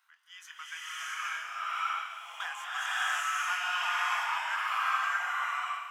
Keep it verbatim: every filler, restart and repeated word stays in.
ยี่สิบเปอร์เซ็นต์แปดสิบเปอร์เซ็นต์